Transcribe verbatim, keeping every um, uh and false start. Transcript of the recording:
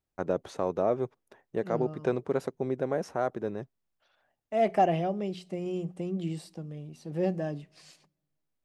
cardápio saudável e acaba Aham. optando por essa comida mais rápida, né? É, cara, realmente tem, tem disso também, isso é verdade.